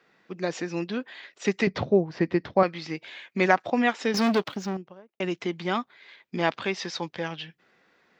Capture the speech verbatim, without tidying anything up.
Ou de la saison deux, c'était trop, c'était trop abusé. Mais la première saison de Prison Break, elle était bien, mais après ils se sont perdus.